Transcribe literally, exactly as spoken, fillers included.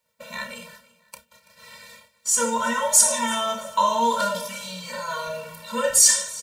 handy. So I also have all of the um, hoods